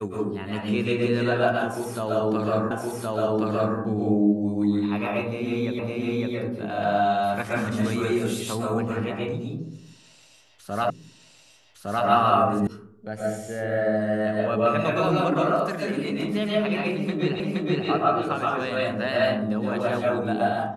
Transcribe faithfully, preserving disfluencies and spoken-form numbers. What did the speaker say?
يعني كده كده بقى كفتة وطرب كفتة وطرب والحاجات اللي هي اللي هي بتبقى فراخ مشوية في الشوي والحاجات دي. بصراحة بصراحة بس آه، هو بحب اكلها من بره اكتر، لان انت بتعمل الحاجات دي في البيت. البيت الحوار بيبقى صعب شويه، يعني ده اللي هو شوي بقى